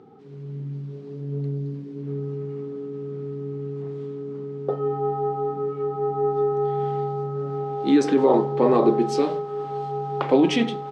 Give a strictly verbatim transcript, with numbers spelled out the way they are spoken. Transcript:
Если вам понадобится получить